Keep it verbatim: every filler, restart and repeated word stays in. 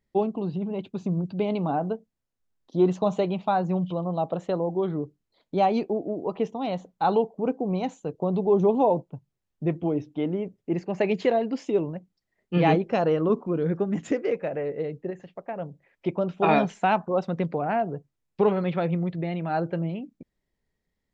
ou inclusive, né, tipo assim, muito bem animada, que eles conseguem fazer um plano lá pra selar o Gojo. E aí o, o- a questão é essa, a loucura começa quando o Gojo volta depois, porque ele, eles conseguem tirar ele do selo, né? E aí, Uhum. cara, é loucura. Eu recomendo você ver, cara. É, é interessante pra caramba. Porque quando for Ah, lançar a próxima temporada, provavelmente vai vir muito bem animada também.